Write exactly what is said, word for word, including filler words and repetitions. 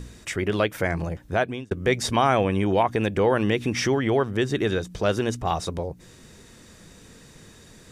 treated like family. That means a big smile when you walk in the door and making sure your visit is as pleasant as possible.